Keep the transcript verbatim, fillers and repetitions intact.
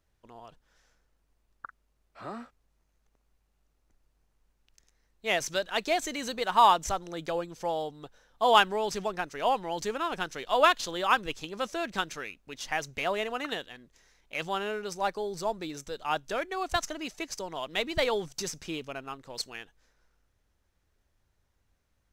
Nod. Huh? Yes, but I guess it is a bit hard suddenly going from, oh, I'm royalty of one country, oh, I'm royalty of another country, oh, actually, I'm the king of a third country, which has barely anyone in it, and everyone in it is like all zombies that I don't know if that's going to be fixed or not. Maybe they all disappeared when Anunkos went.